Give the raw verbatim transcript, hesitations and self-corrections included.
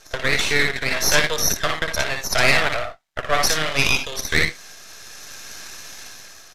The ratio between a circle's circumference and its diameter approximately equals three.